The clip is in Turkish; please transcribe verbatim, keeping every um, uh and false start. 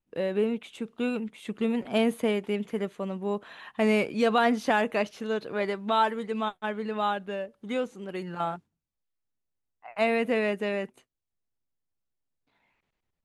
e, benim küçüklüğüm küçüklüğümün en sevdiğim telefonu bu. Hani yabancı şarkı açılır böyle Barbie'li Marbie'li vardı. Biliyorsundur illa. Evet, evet, evet.